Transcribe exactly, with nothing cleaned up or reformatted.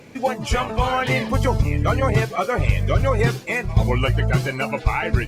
Jump on in, put your hand on your hip, other hand on your hip, and hobble like the captain of a pirate